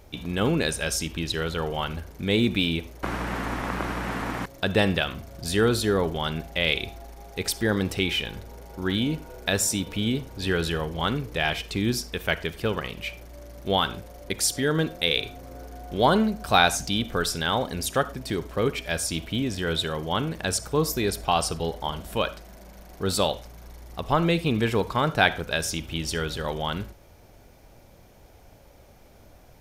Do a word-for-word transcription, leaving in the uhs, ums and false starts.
known as S C P zero zero one may be Addendum zero zero one A, Experimentation, re S C P zero zero one dash two's effective kill range. one. Experiment A. One Class D personnel instructed to approach S C P zero zero one as closely as possible on foot. Result. Upon making visual contact with S C P zero zero one,